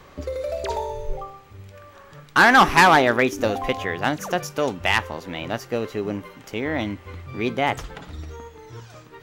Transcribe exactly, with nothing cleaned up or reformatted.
I don't know how I erased those pictures. That's, that still baffles me. Let's go to Wintier and read that.